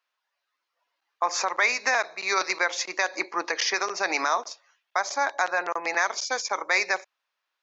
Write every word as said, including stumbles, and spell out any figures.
El Servei de Biodiversitat i Protecció dels Animals passa a denominar-se Servei de